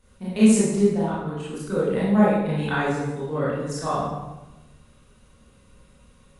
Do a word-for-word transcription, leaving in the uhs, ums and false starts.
And Asa did that which was good and right in the eyes of the Lord his God.